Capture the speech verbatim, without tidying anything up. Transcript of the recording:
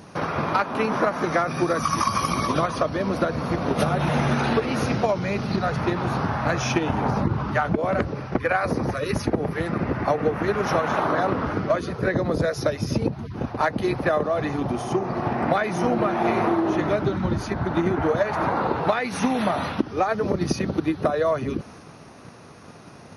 a quem trafegar por aqui. E nós sabemos da dificuldade, principalmente que nós temos nas cheias. E agora, graças a esse governo, ao governo Jorge Melo, nós entregamos essas cinco aqui entre Aurora e Rio do Sul, mais uma aqui chegando no município de Rio do Oeste, mais uma lá no município de Itaió, Rio do Sul.